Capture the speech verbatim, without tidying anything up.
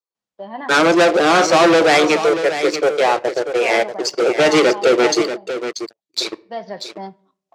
तो है ना। हाँ मतलब हाँ सौ लोग आएंगे तो फिर कुछ को क्या आप सकते हैं कुछ वेज ही रखते हैं वेज ही रखते हैं वेज ही वेज रखते हैं